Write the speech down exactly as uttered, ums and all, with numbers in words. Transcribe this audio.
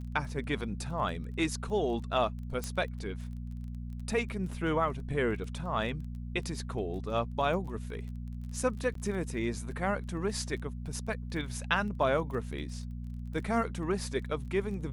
at a given time is called a perspective. Taken throughout a period of time, it is called a biography. Subjectivity is the characteristic of perspectives and biographies. The characteristic of giving the